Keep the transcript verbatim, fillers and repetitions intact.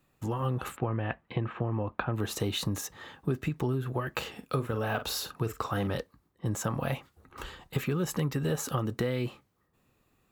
long format informal conversations with people whose work overlaps with climate in some way. If you're listening to this on the day